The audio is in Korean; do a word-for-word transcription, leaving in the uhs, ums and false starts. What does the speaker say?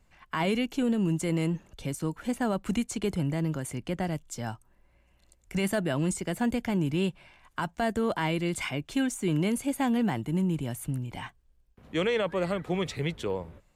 아이를 키우는 문제는 계속 회사와 부딪히게 된다는 것을 깨달았죠. 그래서 명훈 씨가 선택한 일이 아빠도 아이를 잘 키울 수 있는 세상을 만드는 일이었습니다. 연예인 아빠들 하면 보면 재밌죠.